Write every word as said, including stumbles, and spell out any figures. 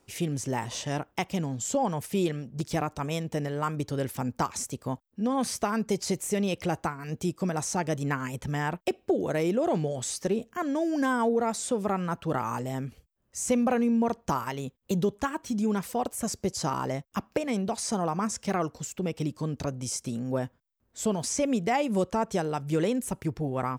i film slasher è che non sono film dichiaratamente nell'ambito del fantastico, nonostante eccezioni eclatanti come la saga di Nightmare, eppure i loro mostri hanno un'aura sovrannaturale. Sembrano immortali e dotati di una forza speciale appena indossano la maschera o il costume che li contraddistingue. Sono semidei votati alla violenza più pura,